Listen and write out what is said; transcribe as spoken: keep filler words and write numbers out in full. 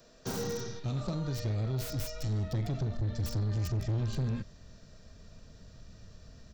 Anfang des Jahres ist die Decke der protestantischen Kirche